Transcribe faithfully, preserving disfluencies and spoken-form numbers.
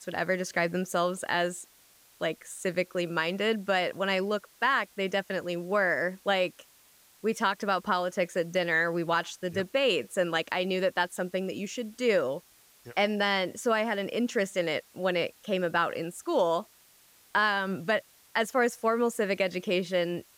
would ever describe themselves as like civically minded, but when I look back, they definitely were. Like, we talked about politics at dinner, we watched the yep. debates, and like I knew that that's something that you should do. Yep. And then so I had an interest in it when it came about in school. Um, but as far as formal civic education,